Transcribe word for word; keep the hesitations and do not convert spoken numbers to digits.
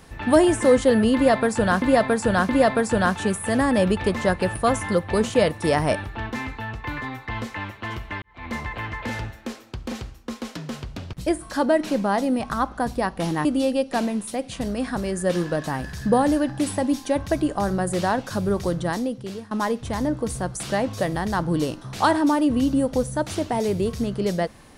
वहीं social media पर सोनाक्षी पर सोनाक्षी पर सोनाक्षी सिन्हा ने भी किच्चा के फर्स्ट लुक को शेयर किया है। इस खबर के बारे में आपका क्या कहना है? दिए गए कमेंट सेक्शन में हमें जरूर बताएं। बॉलीवुड की सभी चटपटी और मजेदार खबरों को जानने के लिए हमारे चैनल को सब्सक्राइब करना ना भूलें और हमारी वीडियो को सबसे पहले देखने के लिए बेल